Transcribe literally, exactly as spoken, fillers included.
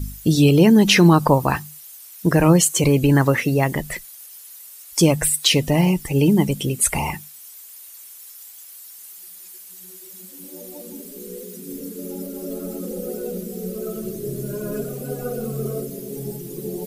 Елена Чумакова. «Гроздь рябиновых ягод». Текст читает Лина Ветлицкая.